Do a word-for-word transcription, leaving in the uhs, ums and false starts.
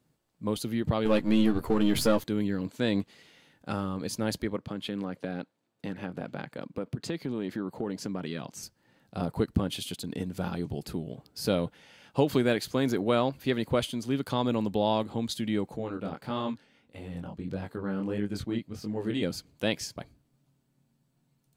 most of you are probably like me. You're recording yourself doing your own thing. Um, it's nice to be able to punch in like that and have that backup. But particularly if you're recording somebody else, uh, Quick Punch is just an invaluable tool. So hopefully that explains it well. If you have any questions, leave a comment on the blog, home studio corner dot com, and I'll be back around later this week with some more videos. Thanks. Bye.